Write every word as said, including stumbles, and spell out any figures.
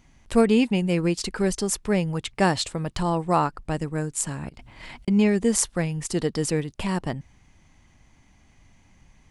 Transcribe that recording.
Toward evening they reached a crystal spring which gushed from a tall rock by the roadside, and near this spring stood a deserted cabin.